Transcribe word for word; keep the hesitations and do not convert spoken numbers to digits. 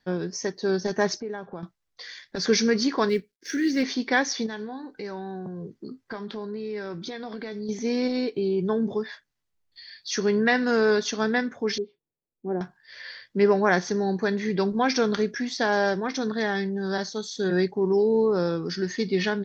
euh, cette, cet aspect-là, quoi. Parce que je me dis qu'on est plus efficace finalement et on, quand on est euh, bien organisé et nombreux sur une même, euh, sur un même projet. Voilà. Mais bon, voilà, c'est mon point de vue. Donc moi, je donnerais plus à, moi, je donnerais à une à sauce euh, écolo. euh, je le fais déjà, mais